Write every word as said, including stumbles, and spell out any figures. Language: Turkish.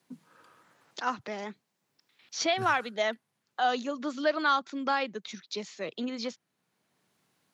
Ah be. Şey var bir de. Yıldızların Altındaydı Türkçesi. İngilizcesi